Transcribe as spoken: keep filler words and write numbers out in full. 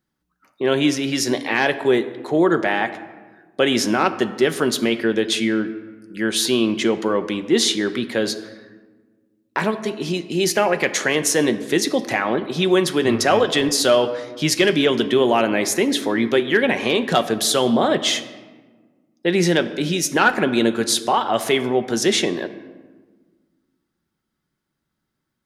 You know, he's he's an adequate quarterback, but he's not the difference maker that you're you're seeing Joe Burrow be this year, because I don't think he he's not like a transcendent physical talent. He wins with intelligence, so he's going to be able to do a lot of nice things for you, but you're going to handcuff him so much that he's in a he's not going to be in a good spot, a favorable position.